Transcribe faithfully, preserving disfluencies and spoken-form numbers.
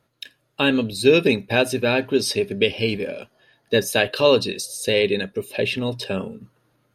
I'm observing passive-aggressive behavior, that psychologist said in a professional tone.